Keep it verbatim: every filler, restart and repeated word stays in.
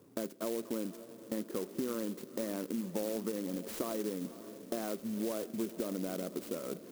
as eloquent and coherent and involving and exciting as what was done in that episode.